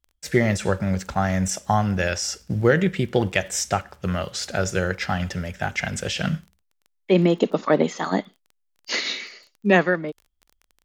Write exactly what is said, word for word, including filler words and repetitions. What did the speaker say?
experience working with clients on this, where do people get stuck the most as they're trying to make that transition? They make it before they sell it. Never make